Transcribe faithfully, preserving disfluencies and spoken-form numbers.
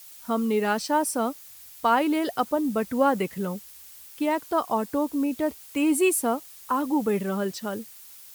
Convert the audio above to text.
हम निराशासँ पाइ लेल अपन बटुआ देखलहुँ किएक तँ ऑटोक मीटर तेजीसँ आगू बढ़ि रहल छल।